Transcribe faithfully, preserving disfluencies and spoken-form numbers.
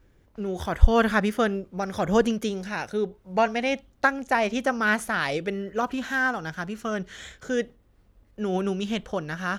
หนูขอโทษค่ะพี่เฟิร์นบอลขอโทษจริงๆค่ะคือบอลไม่ได้ตั้งใจที่จะมาสายเป็นรอบที่ห้าหรอกนะคะพี่เฟิร์นคือหนูหนูมีเหตุผลนะคะ